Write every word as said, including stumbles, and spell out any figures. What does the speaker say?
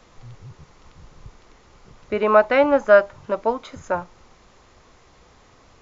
перемотай назад на полчаса